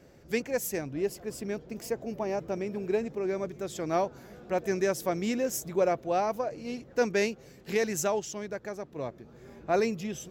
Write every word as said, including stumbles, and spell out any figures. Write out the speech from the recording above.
vem crescendo e esse crescimento tem que ser acompanhado também de um grande programa habitacional para atender as famílias de Guarapuava e também realizar o sonho da casa própria. Além disso,